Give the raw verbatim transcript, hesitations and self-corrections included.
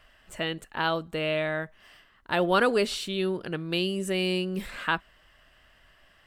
content out there. I want to wish you an amazing, happy